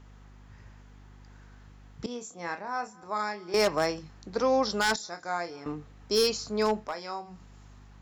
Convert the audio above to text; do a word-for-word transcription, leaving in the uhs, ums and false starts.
Песня раз два левой, дружно шагаем, песню поем.